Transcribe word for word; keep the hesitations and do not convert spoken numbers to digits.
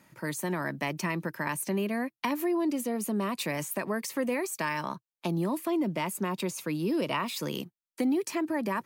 person or a bedtime procrastinator, everyone deserves a mattress that works for their style. And you'll find the best mattress for you at Ashley. The new Temper-Adapt